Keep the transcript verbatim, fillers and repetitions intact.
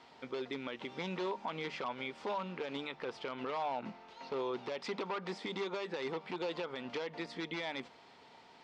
enable the multi-window on your Xiaomi phone running a custom ROM. So that's it about this video guys. I hope you guys have enjoyed this video, and if